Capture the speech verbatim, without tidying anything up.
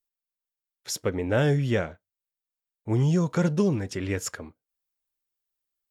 Вспоминаю я. У нее кордон на Телецком.